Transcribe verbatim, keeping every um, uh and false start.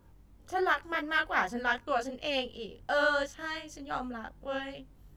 ฉันรักมันมากกว่าฉันรักตัวฉันเองอีกเออใช่ฉันยอมรับเว้ย